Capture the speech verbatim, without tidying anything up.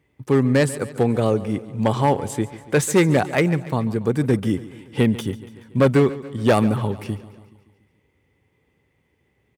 ꯄꯨꯔꯃꯦꯁ ꯄꯣꯡꯒꯜꯒꯤ ꯃꯍꯥꯎ ꯑꯁꯤ ꯇꯁꯦꯡꯅ ꯑꯩꯅ ꯄꯥꯝꯖꯕꯗꯨꯗꯒꯤ ꯍꯦꯟꯈꯤ꯫ ꯃꯗꯨ ꯌꯥꯝꯅ ꯍꯥꯎꯈꯤ꯫